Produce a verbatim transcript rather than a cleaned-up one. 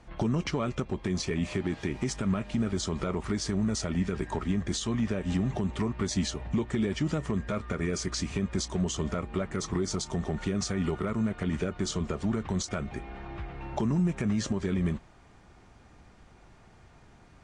Con ocho alta potencia I G B T, esta máquina de soldar ofrece una salida de corriente sólida y un control preciso, lo que le ayuda a afrontar tareas exigentes como soldar placas gruesas con confianza y lograr una calidad de soldadura constante. Con un mecanismo de alimentación